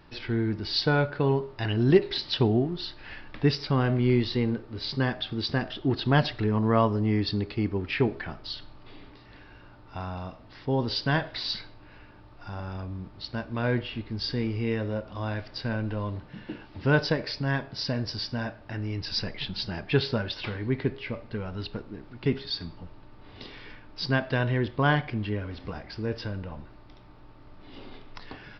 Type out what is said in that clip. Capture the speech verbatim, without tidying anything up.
through the circle and ellipse tools, this time using the snaps with the snaps automatically on rather than using the keyboard shortcuts. Uh, for the snaps, um, snap modes, you can see here that I've turned on vertex snap, center snap and the intersection snap, just those three. We could try, do others, but it keeps it simple. Snap down here is black and geo is black, so they're turned on.